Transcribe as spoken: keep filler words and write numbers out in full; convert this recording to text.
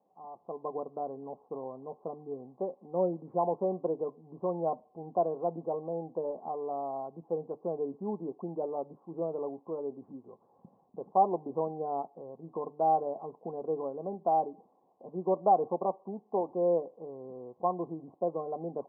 a salvaguardare il nostro, il nostro ambiente. Noi diciamo sempre che bisogna puntare radicalmente alla differenziazione dei rifiuti e quindi alla diffusione della cultura del riciclo. Per farlo bisogna eh, ricordare alcune regole elementari e ricordare soprattutto che eh, quando si disperdono nell'ambiente